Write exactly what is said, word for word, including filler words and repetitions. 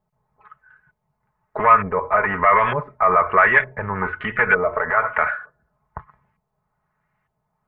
Cuando arribábamos a la playa en un esquife de la fragata.